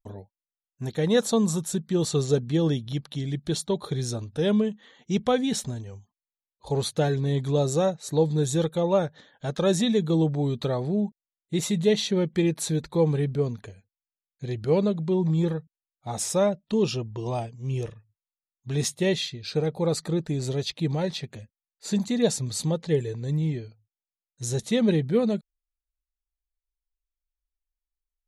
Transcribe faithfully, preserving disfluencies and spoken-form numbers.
пору. Наконец он зацепился за белый гибкий лепесток хризантемы и повис на нем. Хрустальные глаза, словно зеркала, отразили голубую траву и сидящего перед цветком ребенка. Ребенок был мир, оса тоже была мир. Блестящие, широко раскрытые зрачки мальчика с интересом смотрели на нее. Затем ребенок